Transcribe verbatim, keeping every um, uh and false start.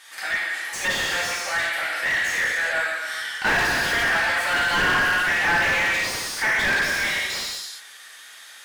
I mean, Mission mostly playing from the fans here, but um, I was just trying to have fun and laugh and having it just crack jokes and